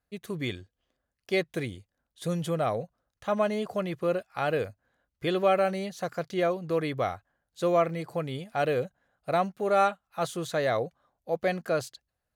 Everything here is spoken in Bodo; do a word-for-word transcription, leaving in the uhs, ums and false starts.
तिथुभिल, केट्री, झुन्झुनुआव थामानि खनिफोर आरो भीलवाड़ानि साखाथियाव दरिबा, जवारनि खनि आरो रामपुरा अगुचायाव अपेनकास्ट।